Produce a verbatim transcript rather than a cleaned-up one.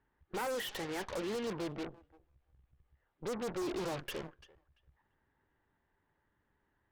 Mały szczeniak o imieniu Bubu. Bubu był uroczy.